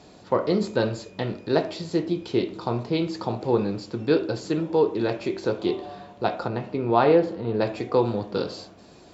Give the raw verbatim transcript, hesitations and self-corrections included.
For instance, an electricity kit contains components to build a simple electric circuit, like connecting wires and electrical motors.